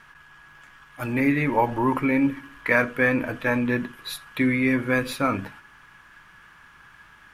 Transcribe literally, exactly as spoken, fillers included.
A native of Brooklyn, Carpen attended Stuyvesant.